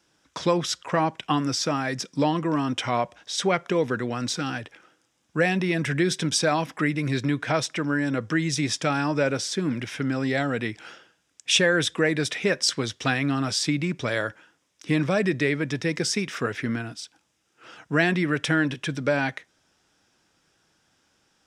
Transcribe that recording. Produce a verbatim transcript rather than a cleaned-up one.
Close cropped on the sides, longer on top, swept over to one side. Randy introduced himself, greeting his new customer in a breezy style that assumed familiarity. Cher's Greatest Hits was playing on a C D player. He invited David to take a seat for a few minutes. Randy returned to the back.